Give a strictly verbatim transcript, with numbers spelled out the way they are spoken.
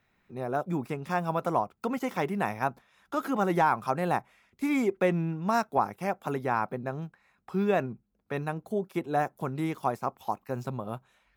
เนี่ยแล้วอยู่เคียงข้างเขามาตลอดก็ไม่ใช่ใครที่ไหนครับก็คือภรรยาของเขาเนี่ยแหละที่เป็นมากกว่าแค่ภรรยาเป็นทั้งเพื่อนเป็นทั้งคู่คิดและคนที่คอยซัพพอร์ตกันเสมอ